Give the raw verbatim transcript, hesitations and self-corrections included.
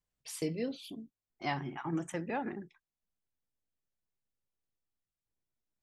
Seviyorsun. Yani anlatabiliyor muyum?